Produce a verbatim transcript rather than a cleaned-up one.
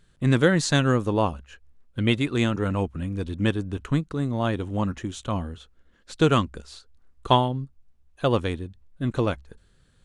In the very center of the lodge, immediately under an opening that admitted the twinkling light of one or two stars, stood Uncas, calm, elevated, and collected.